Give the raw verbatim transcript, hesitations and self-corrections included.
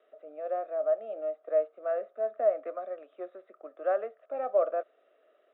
Señora Rabani, nuestra estimada experta en temas religiosos y culturales, para abordar